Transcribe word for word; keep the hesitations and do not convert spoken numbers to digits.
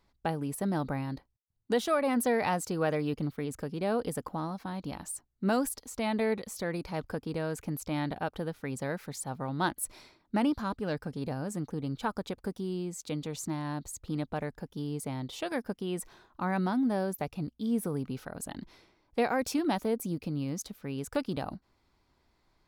by Lisa Milbrand. The short answer as to whether you can freeze cookie dough is a qualified yes. Most standard sturdy type cookie doughs can stand up to the freezer for several months. Many popular cookie doughs, including chocolate chip cookies, ginger snaps, peanut butter cookies, and sugar cookies, are among those that can easily be frozen. There are two methods you can use to freeze cookie dough.